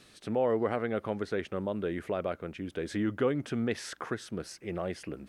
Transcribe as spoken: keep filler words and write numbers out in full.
tomorrow we're having a conversation on Monday. You fly back on Tuesday. So you're going to miss Christmas in Iceland.